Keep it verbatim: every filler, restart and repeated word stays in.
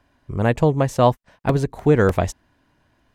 and I told myself I was a quitter if I